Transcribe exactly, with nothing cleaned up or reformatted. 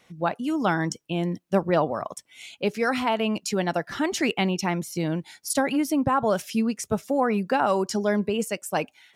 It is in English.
what you learned in the real world. If you're heading to another country anytime soon, start using Babbel a few weeks before you go to learn basics like